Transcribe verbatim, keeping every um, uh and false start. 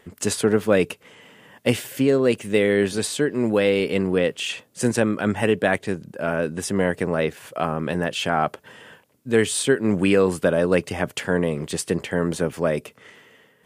Just sort of like, I feel like there's a certain way in which, since I'm I'm headed back to uh, This American Life um, and that shop, there's certain wheels that I like to have turning just in terms of like